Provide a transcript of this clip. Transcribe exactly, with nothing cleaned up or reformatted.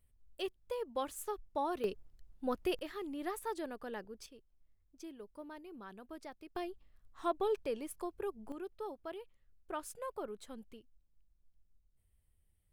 ଏତେ ବର୍ଷ ପରେ, ମୋତେ ଏହା ନିରାଶାଜନକ ଲାଗୁଛି ଯେ ଲୋକମାନେ ମାନବଜାତି ପାଇଁ ହବଲ୍ ଟେଲିସ୍କୋପ୍‌ର ଗୁରୁତ୍ୱ ଉପରେ ପ୍ରଶ୍ନ କରୁଛନ୍ତି।